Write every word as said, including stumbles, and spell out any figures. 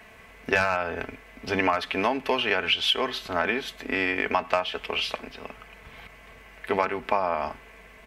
Я занимаюсь кином тоже, я режиссер, сценарист, и монтаж я тоже сам делаю. Говорю по